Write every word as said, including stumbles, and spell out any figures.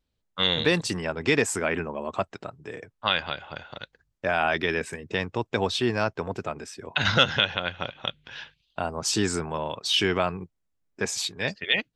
うん、ベンチにあのゲデスがいるのが分かってたんで、はいはいはいはい。いやー、ゲデスに点取ってほしいなって思ってたんですよ。はいはいはいはい。あの、シーズンも終盤ですしね。しね